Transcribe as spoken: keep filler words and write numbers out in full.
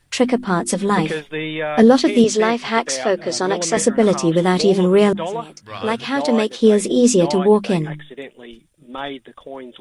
Tricker parts of life. The, uh, a lot of these life hacks focus on accessibility without even realizing it, right. Like how to make heels easiasier to walk in. Accidentally made the coins